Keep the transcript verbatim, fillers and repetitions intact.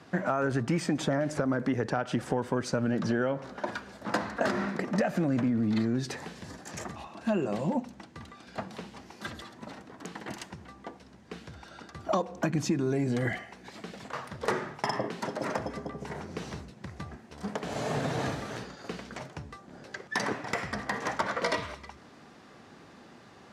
Uh, there's a decent chance that might be Hitachi four four seven eight zero. That could definitely be reused. Oh, hello. Oh, I can see the laser.